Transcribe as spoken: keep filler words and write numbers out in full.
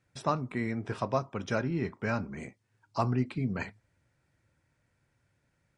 पाकिस्तान के इंतखाबात पर जारी एक बयान में अमरीकी महकमा